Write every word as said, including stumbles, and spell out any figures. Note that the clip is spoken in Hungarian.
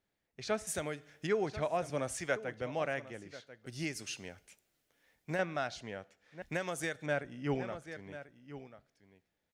És azt hiszem, hogy jó, hogyha az van a szívetekben ma reggel is, hogy Jézus miatt. Nem más miatt. Nem azért, mert jónak tűnik.